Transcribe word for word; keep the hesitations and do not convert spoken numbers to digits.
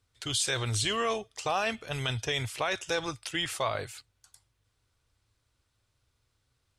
two seven zero, climb and maintain flight level three five.